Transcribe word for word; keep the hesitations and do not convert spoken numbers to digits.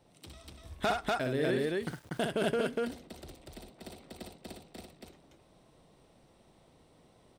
Ha, ha, erledigt.